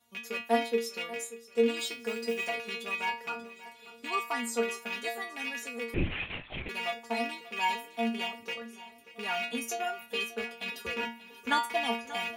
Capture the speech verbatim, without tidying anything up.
to Adventure Stories, then you should go to the dihedral dot com. You will find stories from different members of the community about climbing, life, and the outdoors. We are on Instagram, Facebook, and Twitter. Not connect and